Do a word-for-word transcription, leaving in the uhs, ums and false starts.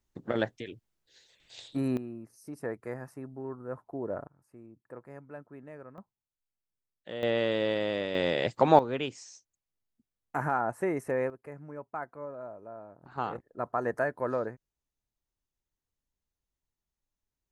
por el estilo. Y sí se ve que es así burda oscura. Así, creo que es en blanco y negro, ¿no? Eh, es como gris. Ajá, sí, se ve que es muy opaco la, la, Ajá. eh, la paleta de colores.